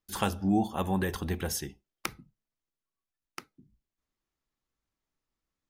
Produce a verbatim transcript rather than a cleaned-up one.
Strasbourg avant d'être déplacé.